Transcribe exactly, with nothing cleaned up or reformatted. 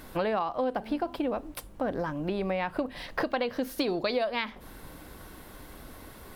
เลยเหรอเออแต่พี่ก็คิดว่าเปิดหลังดีไหมอะคือคือประเด็นคือสิวก็เยอะไง